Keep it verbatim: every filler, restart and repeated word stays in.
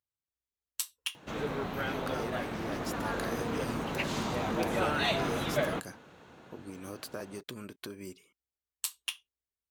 ogwineho otutaagi otundi tubiri.